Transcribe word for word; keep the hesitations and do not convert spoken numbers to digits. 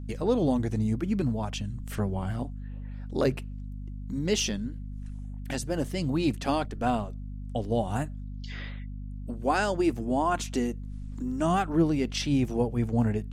a little longer than you, but you've been watching for a while. Like, mission has been a thing we've talked about a lot. While we've watched it not really achieve what we've wanted it